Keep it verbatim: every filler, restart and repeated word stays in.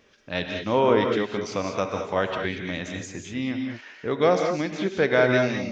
é, de noite, ou quando o sol não está tão forte, bem de manhãzinha cedinho. Eu gosto muito de pegar ali um